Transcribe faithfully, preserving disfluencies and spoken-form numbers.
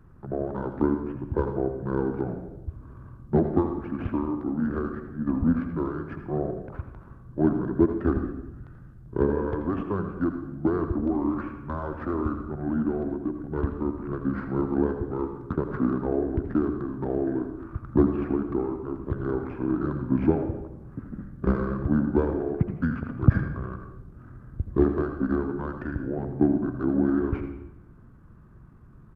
Come on now, friends, the Panama Canal Zone. No purpose is served for rehashing either recent or ancient wrongs. Wait a minute, I better tell you. Uh, this thing's getting bad to worse. Now Cherry's going to lead all the diplomatic representatives from every Latin American country and all the cabinet and all the legislators and everything else uh, into the zone. And we've about lost the Peace Commission. Uh, they think we have a nineteen one vote in their way.